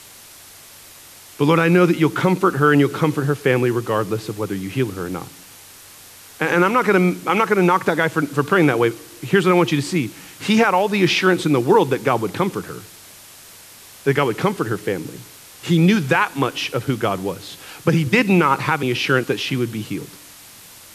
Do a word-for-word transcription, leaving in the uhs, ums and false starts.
But Lord, I know that you'll comfort her and you'll comfort her family regardless of whether you heal her or not. And I'm not gonna, I'm not gonna knock that guy for, for praying that way. Here's what I want you to see. He had all the assurance in the world that God would comfort her, that God would comfort her family. He knew that much of who God was, but he did not have any assurance that she would be healed.